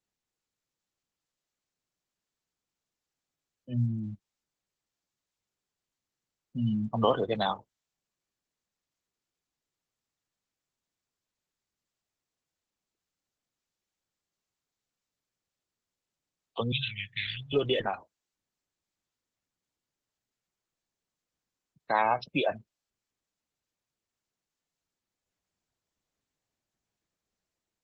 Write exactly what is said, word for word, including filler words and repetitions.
Ừm. Ừm, ông đố thử xem nào. Có nghĩa là cái luồng điện à? Cá chích điện.